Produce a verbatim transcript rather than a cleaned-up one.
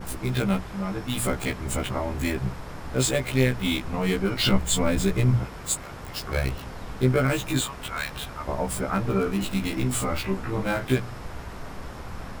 auf internationale Lieferketten vertrauen werden. Das erklärt die neue Wirtschaftsweise im Gespräch. Im Bereich Gesundheit, aber auch für andere wichtige Infrastrukturmärkte